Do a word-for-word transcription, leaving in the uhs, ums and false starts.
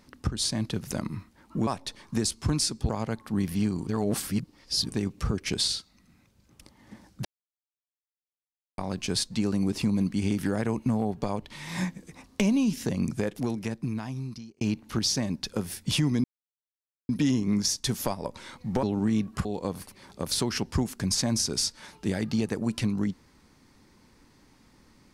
percent of them. But this principal product review, they purchase. Just dealing with human behavior, I don't know about anything that will get ninety-eight percent of human beings to follow. But we'll read of, of social proof consensus, the idea that we can read